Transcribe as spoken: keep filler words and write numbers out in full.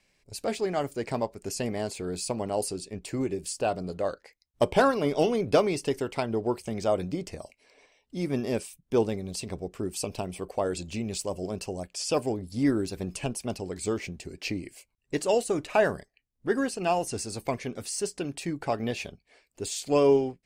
Especially not if they come up with the same answer as someone else's intuitive stab in the dark. Apparently, only dummies take their time to work things out in detail, even if building an unsinkable proof sometimes requires a genius-level intellect several years of intense mental exertion to achieve. It's also tiring. Rigorous analysis is a function of System two cognition, the slow,